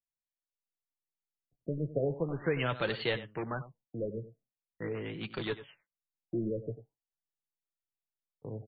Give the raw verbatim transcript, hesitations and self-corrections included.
Sobre todo con el sueño aparecían pumas, lobos eh, y coyotes. Y eso.